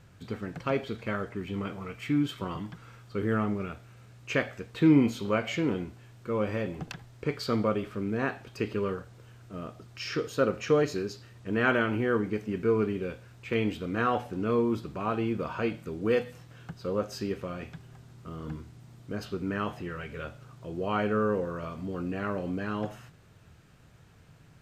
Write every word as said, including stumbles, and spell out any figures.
different types of characters you might want to choose from. So here I'm going to check the tune selection and go ahead and pick somebody from that particular uh, set of choices. And now down here we get the ability to change the mouth, the nose, the body, the height, the width. So let's see if I um, mess with mouth here. I get a, a wider or a more narrow mouth.